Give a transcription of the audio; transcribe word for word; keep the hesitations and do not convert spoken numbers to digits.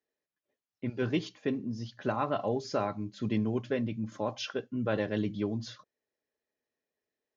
Im Bericht finden sich klare Aussagen zu den notwendigen Fortschritten bei der Religionsfreiheit.